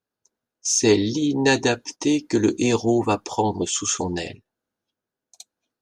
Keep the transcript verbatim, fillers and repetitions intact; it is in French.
C'est l'inadapté que le héros va prendre sous son aile.